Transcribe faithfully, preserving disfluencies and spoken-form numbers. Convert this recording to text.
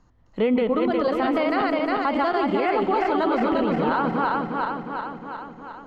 ரெண்டு குடும்பத்துல சண்டைனா அதுக்காக ஏழை கூட சொல்லாம சொல்லுவீங்களா?